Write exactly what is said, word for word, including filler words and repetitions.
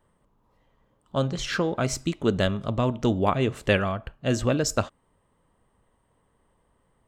On this show, I speak with them about the why of their art as well as the